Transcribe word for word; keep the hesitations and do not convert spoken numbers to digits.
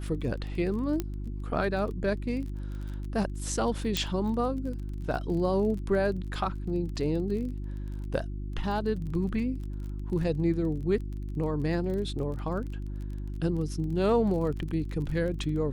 forget him?" cried out Becky. "That selfish humbug? That low-bred cockney dandy? That padded booby who had neither wit nor manners nor heart, and was no more to be compared to your